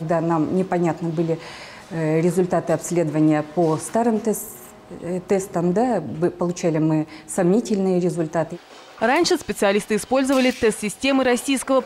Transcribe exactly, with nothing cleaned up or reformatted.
Когда нам непонятны были результаты обследования по старым тест, тестам, да, получали мы сомнительные результаты. Раньше специалисты использовали тест-системы российского